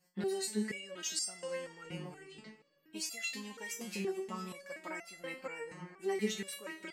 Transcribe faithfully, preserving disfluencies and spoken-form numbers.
но застойка юноши самого неумолимого вида. Из тех, что неукоснительно выполняет корпоративные правила, в надежде ускорить